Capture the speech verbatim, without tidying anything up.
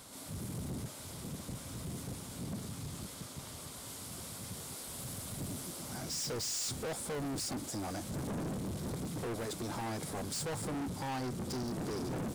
It says Swaffham something on it. Although it's been hired from Swaffham I D B.